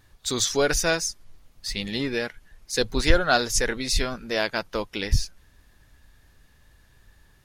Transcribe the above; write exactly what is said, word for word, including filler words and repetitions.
Sus fuerzas, sin líder, se pusieron al servicio de Agatocles.